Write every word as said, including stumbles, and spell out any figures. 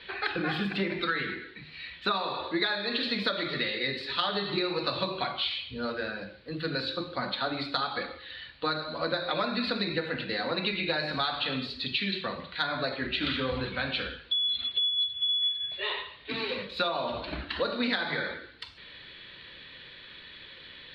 This is tape three. So we got an interesting subject today. It's how to deal with a hook punch. You know, the infamous hook punch. How do you stop it? But I want to do something different today. I want to give you guys some options to choose from, kind of like your choose your own adventure. So what do we have here?